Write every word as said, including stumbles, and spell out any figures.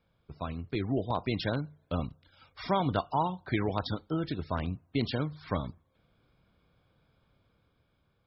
发音被弱化变成嗯 from 的 r 可以弱化成 a 这个发音变成 from。